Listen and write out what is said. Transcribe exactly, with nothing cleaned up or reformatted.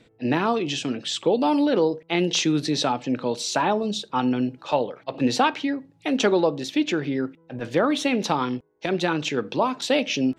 And now you just want to scroll down a little and choose this option called Silence Unknown Caller. Open this up here and toggle off this feature here. At the very same time, come down to your block section